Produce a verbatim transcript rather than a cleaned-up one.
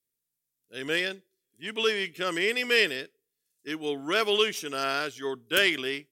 Amen? If you believe he can come any minute, it will revolutionize your daily